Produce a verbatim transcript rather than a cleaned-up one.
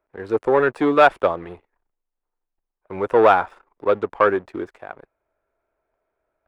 There's a thorn or two left on me." And with a laugh, Blood departed to his cabin.